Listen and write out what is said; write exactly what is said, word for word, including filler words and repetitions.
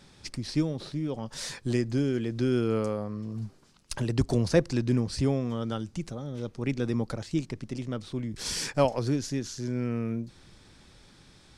discussion sur les deux, les deux, euh, les deux concepts, les deux notions dans le titre, hein, l'aporie de la démocratie et le capitalisme absolu. Alors, c'est... c'est